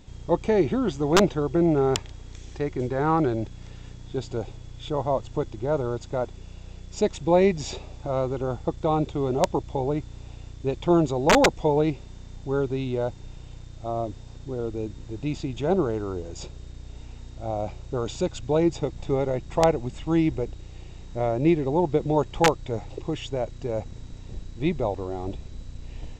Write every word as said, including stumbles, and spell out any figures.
Okay, here's the wind turbine uh, taken down, and just to show how it's put together, it's got six blades uh, that are hooked onto an upper pulley that turns a lower pulley where the uh, uh, where the, the D C generator is. Uh, there are six blades hooked to it. I tried it with three, but uh, needed a little bit more torque to push that uh, V-belt around.